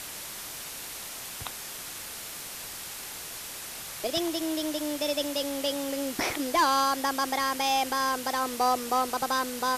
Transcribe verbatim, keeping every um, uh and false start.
Ding ding ding ding ding ding ding ding ding dum dum bam bam bam bam bam bam bam bam bam